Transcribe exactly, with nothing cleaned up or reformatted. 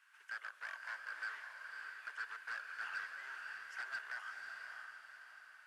kita dapat mengenai kata-kata hari ini sangatlah